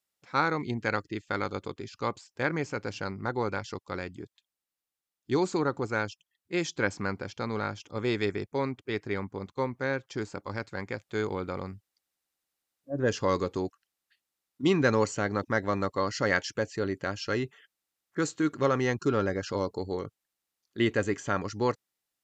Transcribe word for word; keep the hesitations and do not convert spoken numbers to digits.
Három interaktív feladatot is kapsz, természetesen megoldásokkal együtt. Jó szórakozást és stresszmentes tanulást a double-u double-u double-u pont patreon pont com per csőszapa hetvenkettő oldalon. Kedves hallgatók! Minden országnak megvannak a saját specialitásai, köztük valamilyen különleges alkohol. Létezik számos bort,